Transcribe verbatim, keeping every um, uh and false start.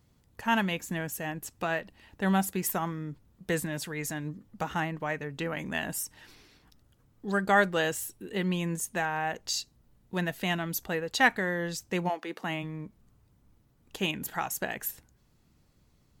Kind of makes no sense, but there must be some business reason behind why they're doing this. Regardless, it means that when the Phantoms play the checkers, they won't be playing Kane's prospects.